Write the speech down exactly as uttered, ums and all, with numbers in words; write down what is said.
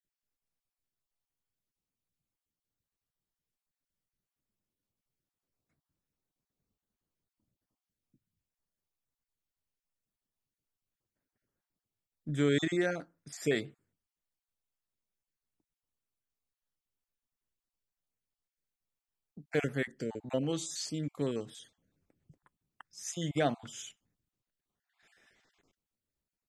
Yo diría C. Perfecto. Vamos cinco dos. Sigamos.